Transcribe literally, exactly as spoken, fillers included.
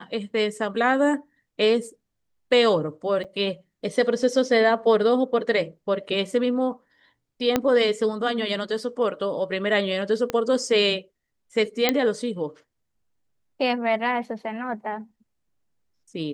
este, desablada es peor, porque ese proceso se da por dos o por tres, porque ese mismo tiempo de segundo año ya no te soporto, o primer año ya no te soporto, se, se extiende a los hijos. Sí, es verdad, eso se nota. Sí,